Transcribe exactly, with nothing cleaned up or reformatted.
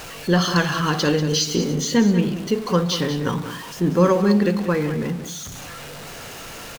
L-aħħar ħaġa li nixtieq insemmi tikkonċerna l-borrowing requirements.